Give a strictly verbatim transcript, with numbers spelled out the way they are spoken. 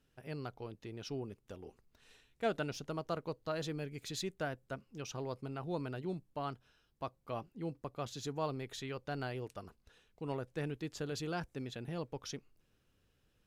ennakointiin ja suunnitteluun. Käytännössä tämä tarkoittaa esimerkiksi sitä, että jos haluat mennä huomenna jumppaan, pakkaa jumppakassisi valmiiksi jo tänä iltana. Kun olet tehnyt itsellesi lähtemisen helpoksi,